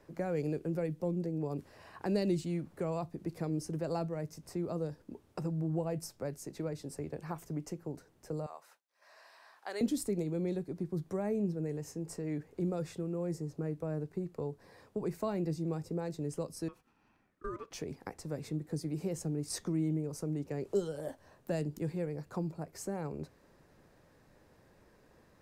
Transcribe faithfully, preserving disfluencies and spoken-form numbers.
going and very bonding one. And then as you grow up, it becomes sort of elaborated to other, other widespread situations, so you don't have to be tickled to laugh. And interestingly, when we look at people's brains when they listen to emotional noises made by other people, what we find, as you might imagine, is lots of auditory activation, because if you hear somebody screaming or somebody going, ugh, then you're hearing a complex sound.